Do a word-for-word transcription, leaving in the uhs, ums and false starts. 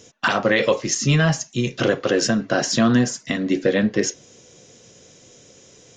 Abre oficinas y representaciones en diferentes